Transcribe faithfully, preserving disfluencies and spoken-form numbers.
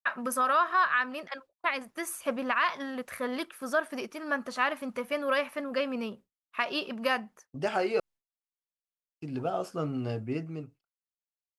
بصراحة عاملين انواع عايز تسحب العقل اللي تخليك في ظرف دقيقتين ما انتش عارف انت فين ورايح فين وجاي منين. حقيقي بجد. دي حقيقة. اللي بقى اصلا بيدمن